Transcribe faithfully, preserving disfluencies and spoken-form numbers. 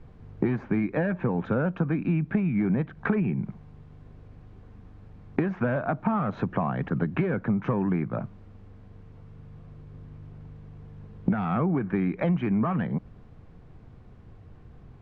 Is the air filter to the E P unit clean? Is there a power supply to the gear control lever? Now, with the engine running,